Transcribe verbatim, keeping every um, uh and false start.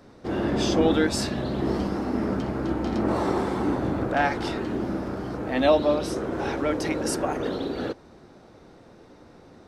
shoulders, back, and elbows. Rotate the spine.